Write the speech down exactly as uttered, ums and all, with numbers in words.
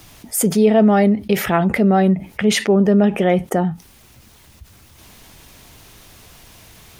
Segiramein e francamein, rispunda Margreta.